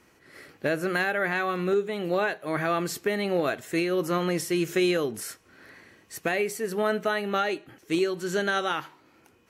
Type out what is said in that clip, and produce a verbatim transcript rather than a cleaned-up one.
Doesn't matter how I'm moving what or how I'm spinning what. Fields only see fields. Space is one thing, mate. Fields is another.